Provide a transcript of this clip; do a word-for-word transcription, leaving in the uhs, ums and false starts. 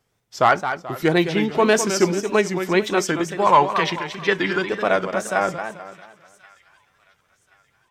sabe? O Fernandinho começa a ser muito mais influente na saída de bola, algo que a gente pedia desde a temporada passada.